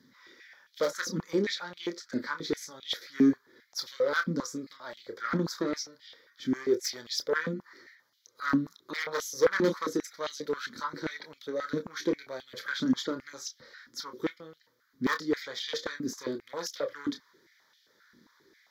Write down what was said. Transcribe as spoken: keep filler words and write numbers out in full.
Was das unähnlich angeht, da kann ich jetzt noch nicht viel zu verraten. Das sind noch einige Planungsphasen. Ich will jetzt hier nicht spoilern. Ähm, aber was soll noch, was jetzt quasi durch Krankheit und private Umstände bei meinen Sprechern entstanden ist, zu überbrücken, werdet ihr vielleicht feststellen, ist der neueste Upload